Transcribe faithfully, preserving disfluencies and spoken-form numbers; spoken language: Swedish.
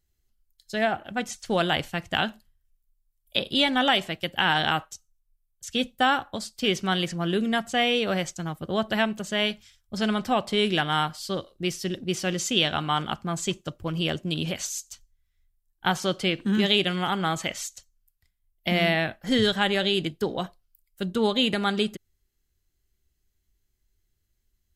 Så jag har faktiskt två lifehack där. Ena lifehacket är att skritta och tills man liksom har lugnat sig och hästen har fått återhämta sig. Och sen när man tar tyglarna så visualiserar man att man sitter på en helt ny häst. Alltså typ, mm. jag rider någon annans häst. Mm. Eh, hur hade jag ridit då? För då rider man lite